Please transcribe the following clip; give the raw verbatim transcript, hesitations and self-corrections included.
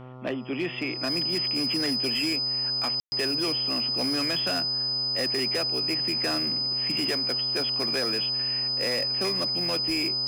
να λειτουργήσει, να μην κλείσει κλινική, να λειτουργεί αυτελώς στο νοσοκομείο μέσα, ε, τελικά αποδείχθηκαν θήκη για μεταξωτές κορδέλες. Ε, θέλω να πούμε ότι